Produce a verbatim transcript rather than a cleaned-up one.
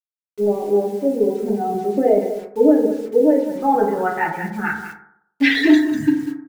我我父母可能不会不会不会主动的给我打电话。